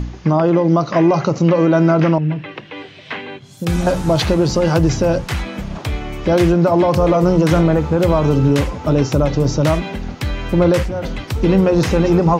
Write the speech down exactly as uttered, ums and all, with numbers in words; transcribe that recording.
nail olmak, Allah katında övülenlerden olmak. Yine başka bir sahih hadiste yeryüzünde Allah-u Teala'nın gezen melekleri vardır diyor Aleyhisselatü Vesselam. Bu melekler ilim meclislerine, ilim halkı